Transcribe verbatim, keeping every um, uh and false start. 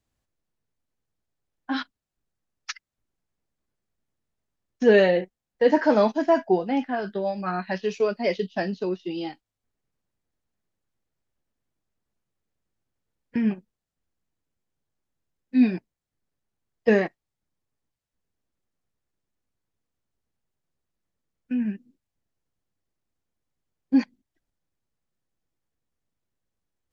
啊，对，对，他可能会在国内开的多吗？还是说他也是全球巡演？嗯嗯，对，嗯嗯